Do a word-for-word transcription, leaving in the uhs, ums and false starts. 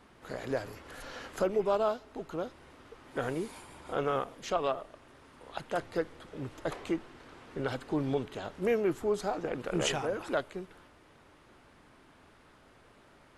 كإعلامي. فالمباراة بكرة يعني أنا إن شاء الله أتأكد ومتأكد إنها تكون ممتعة. مين يفوز هذا عند إن شاء الله، لكن